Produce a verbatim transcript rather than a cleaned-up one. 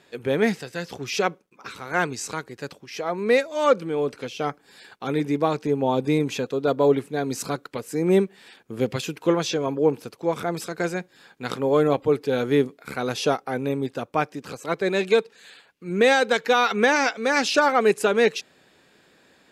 באמת, הייתה תחושה, אחרי המשחק הייתה תחושה מאוד מאוד קשה. אני דיברתי עם אוהדים שאתה יודע, באו לפני המשחק פסימיים, ופשוט כל מה שהם אמרו, הם צדקו אחרי המשחק הזה. אנחנו ראינו הפועל תל אביב חלשה, אנמית, אפתית, חסרת האנרגיות, מהדקה, מה, מהשער המצמק,